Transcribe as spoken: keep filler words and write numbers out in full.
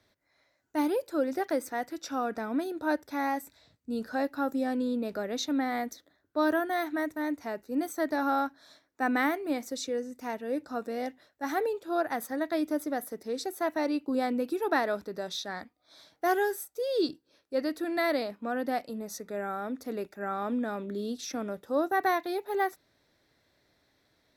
برای تولید قسمت چهاردهم این پادکست، نیکا کاویانی نگارش متن، باران احمدوند تدوین صداها و من مهسا شیرازی طراحی کاور و همینطور اصل قیتاسی و ستایش سفری گویندگی رو بر عهده داشتن. و راستی یادتون نره ما رو در اینستاگرام، تلگرام، ناملیک، شنوتو و بقیه پلتفرم